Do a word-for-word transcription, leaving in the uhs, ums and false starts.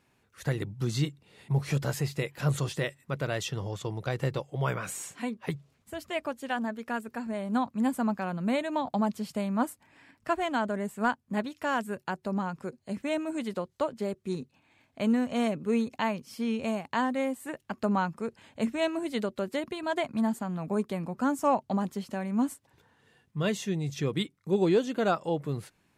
ふたりで無事目標達成して完走して、また来週の放送を迎えたいと思います。はい、はい、そしてこちらナビカーズカフェへの皆様からのメールもお待ちしています。カフェのアドレスはナビカーズアットマーク エフエムフジドットジェーピー ナビカーズ アットマーク エフエムフジドットジェーピー まで皆さんのご意見ご感想お待ちしております。毎週日曜日午後よじからオープン